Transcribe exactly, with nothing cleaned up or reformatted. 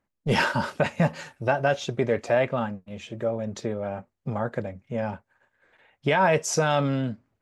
Yeah, that that should be their tagline. You should go into uh, marketing. Yeah, yeah. It's um.